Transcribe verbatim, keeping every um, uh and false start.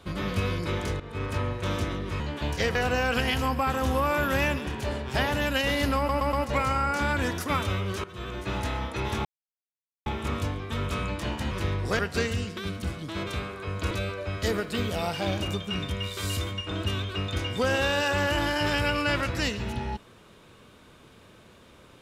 If there ain't nobody worrying, and it ain't nobody crying, every day, every day I have the blues. Well, every day